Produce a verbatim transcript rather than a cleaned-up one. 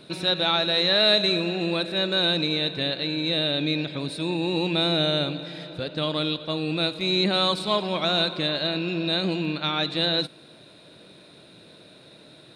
سبع ليال وثمانية أيام حسوما فترى القوم فيها صرعى كأنهم أعجاز